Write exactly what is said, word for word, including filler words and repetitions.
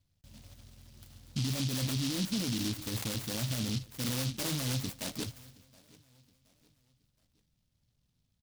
Durante la presidencia del ilustre Jorge Basadre se redactaron nuevos estatutos.